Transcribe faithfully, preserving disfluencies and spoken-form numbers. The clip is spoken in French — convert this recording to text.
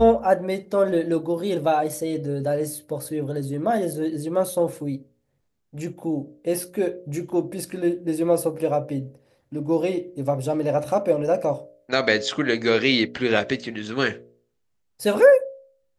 admettons, le, le gorille va essayer de- d'aller se poursuivre les humains et les, les humains s'enfuient. Du coup, est-ce que, du coup, puisque les, les humains sont plus rapides, le gorille, il va jamais les rattraper, on est d'accord? Non, ben du coup, le gorille est plus rapide que les humains. C'est vrai?